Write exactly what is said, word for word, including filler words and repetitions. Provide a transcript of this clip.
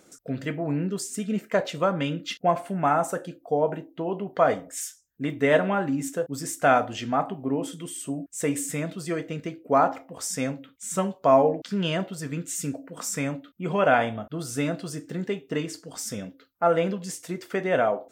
contribuindo significativamente com a fumaça que cobre todo o país. Lideram a lista os estados de Mato Grosso do Sul, seiscentos e oitenta e quatro por cento, São Paulo, quinhentos e vinte e cinco por cento e Roraima, duzentos e trinta e três por cento. Além do Distrito Federal,